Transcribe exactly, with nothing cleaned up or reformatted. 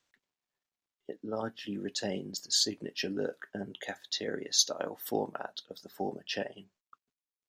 It largely retains the signature look and cafeteria-style format of the former chain.